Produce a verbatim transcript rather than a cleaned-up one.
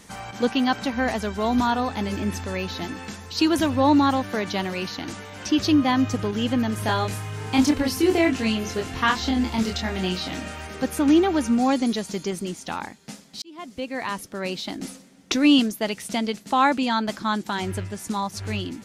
looking up to her as a role model and an inspiration. She was a role model for a generation, teaching them to believe in themselves and to pursue their dreams with passion and determination. But Selena was more than just a Disney star. She had bigger aspirations, dreams that extended far beyond the confines of the small screen.